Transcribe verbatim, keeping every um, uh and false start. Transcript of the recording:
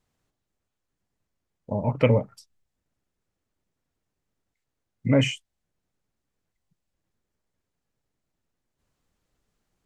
اه اكتر وقت. ماشي.